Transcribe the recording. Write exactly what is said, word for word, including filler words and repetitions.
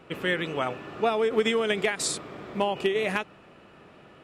Faring well. Well, with the oil and gas market, it had